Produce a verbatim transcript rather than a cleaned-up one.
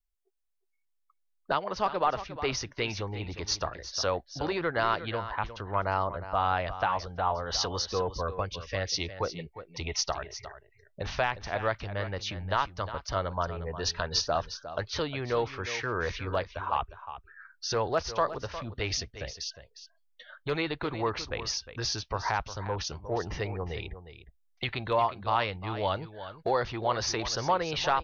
Now, I want to talk about a few basic things you'll need to get started. So, believe it or not, you don't have to run out and buy a one thousand dollar oscilloscope or a bunch of fancy equipment to get started. In fact, I'd recommend that you not dump a ton of money into this kind of stuff until you know for sure if you like the hobby. So, let's start with a few basic things. You'll need a good workspace. This is perhaps the most important thing you'll need. You can go out and buy a new one, or if you want to save some money, shop